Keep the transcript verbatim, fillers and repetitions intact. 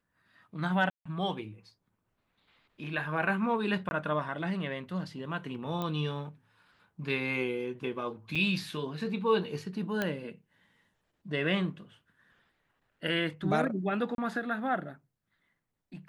unas barras móviles. Y las barras móviles para trabajarlas en eventos así de matrimonio, de, de bautizo, ese tipo de, ese tipo de, de eventos. Eh, estuve Bar averiguando cómo hacer las barras. Y